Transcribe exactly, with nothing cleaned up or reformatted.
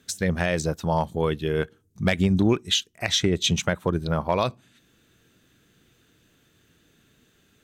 extrém helyzet van, hogy megindul, és esélyed sincs megfordítani a halat,